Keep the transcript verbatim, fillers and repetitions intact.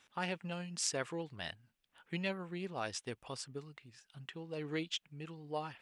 I have known several men who never realized their possibilities until they reached middle life.